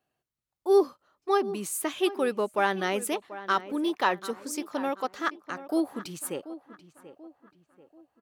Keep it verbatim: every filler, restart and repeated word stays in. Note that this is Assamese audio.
উহ, মই বিশ্বাসেই কৰিব পৰা নাই যে আপুনি কাৰ্যসূচীখনৰ কথা আকৌ সুধিছে।